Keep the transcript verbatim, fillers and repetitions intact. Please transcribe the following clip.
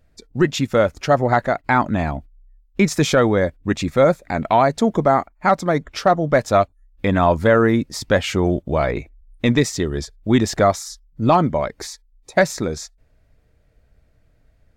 Richie Firth Travel Hacker out now. It's the show where Richie Firth and I talk about how to make travel better in our very special way. In this series, we discuss Lime bikes, Teslas,